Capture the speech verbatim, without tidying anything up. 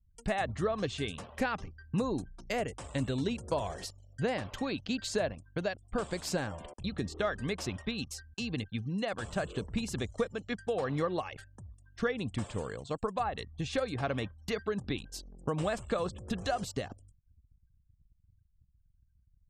Pad drum machine. Copy, move, edit, and delete bars. Then tweak each setting for that perfect sound. You can start mixing beats even if you've never touched a piece of equipment before in your life. Training tutorials are provided to show you how to make different beats, from West Coast to dubstep.